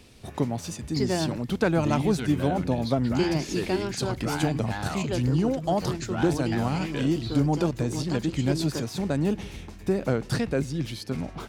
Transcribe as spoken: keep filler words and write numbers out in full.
Pour commencer cette émission, tout à l'heure, la Rose des Vents dans vingt minutes. Il sera question d'un trait d'union entre les Lausannois et les demandeurs d'asile avec une association, Daniel, Trait d'asile justement.